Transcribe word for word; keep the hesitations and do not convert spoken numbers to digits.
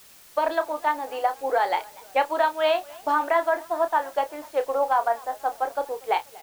पर्लकोटा नदीला पूर आलाय। या पुरामुळे भामरागडसह तालुक्यातील शेकडो गावांचा संपर्क तुटलाय।